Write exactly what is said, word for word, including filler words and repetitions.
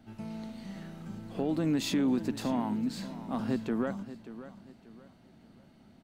Holding the shoe with the tongs, I'll hit direct